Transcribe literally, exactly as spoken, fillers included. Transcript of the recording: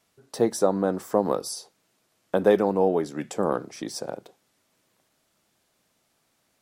takes our men from us, and they don't always return, she said.